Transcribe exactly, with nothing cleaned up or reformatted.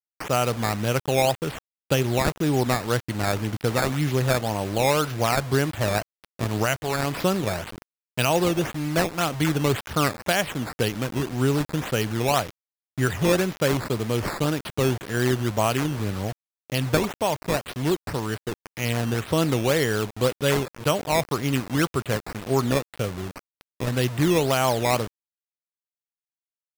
side of my medical office, they likely will not recognize me because I usually have on a large, wide-brimmed hat and wrap-around sunglasses. And although this might not be the most current fashion statement, it really can save your life. Your head and face are the most sun-exposed area of your body in general, and baseball caps look terrific and they're fun to wear, but they don't offer any ear protection or neck coverage, and they do allow a lot of